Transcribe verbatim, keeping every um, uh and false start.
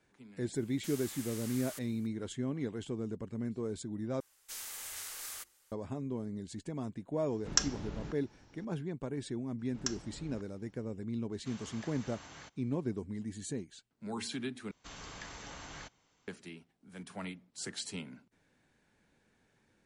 El Servicio de Ciudadanía e Inmigración y el resto del Departamento de Seguridad trabajando en el sistema anticuado de archivos de papel que más bien parece un ambiente de oficina de la década de mil novecientos cincuenta y no de dos mil dieciséis. More suited to fifty than twenty sixteen.